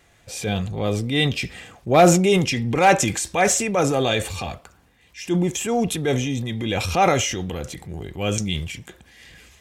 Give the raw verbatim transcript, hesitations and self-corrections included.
Сян, Вазгенчик. Вазгенчик, братик, спасибо за лайфхак. Чтобы все у тебя в жизни было хорошо, братик мой, Вазгенчик.